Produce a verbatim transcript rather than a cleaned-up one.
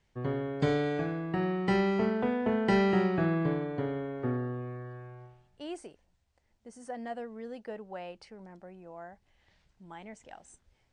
Easy. This is another really good way to remember your minor scales.